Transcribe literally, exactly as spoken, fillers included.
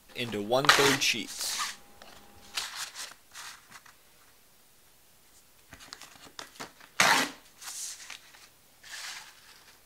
into one-third sheets.